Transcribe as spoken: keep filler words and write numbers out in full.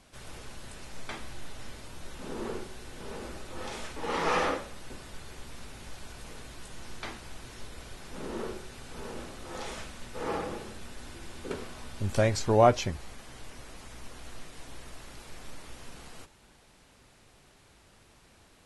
And thanks for watching.